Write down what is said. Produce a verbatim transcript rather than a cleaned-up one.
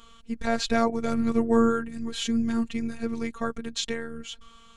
He passed out without another word, and was soon mounting the heavily carpeted stairs.